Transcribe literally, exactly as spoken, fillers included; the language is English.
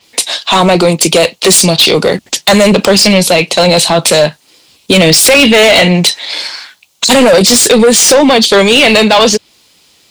how am I going to get this much yogurt? And then the person was like telling us how to, you know, save it. And I don't know, it just, it was so much for me. And then that was